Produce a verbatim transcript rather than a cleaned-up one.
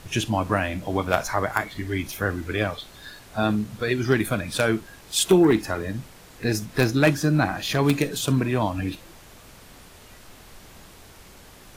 just my brain or whether that's how it actually reads for everybody else. Um, but it was really funny. So storytelling, there's there's legs in that. Shall we get somebody on who's